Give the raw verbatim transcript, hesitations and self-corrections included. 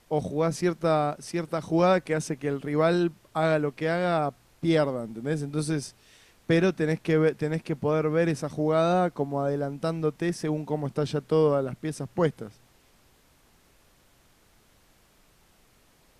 o jugás cierta, cierta jugada que hace que el rival haga lo que haga, pierda, ¿entendés? Entonces, pero tenés que, ver, tenés que poder ver esa jugada como adelantándote según cómo están ya todas las piezas puestas.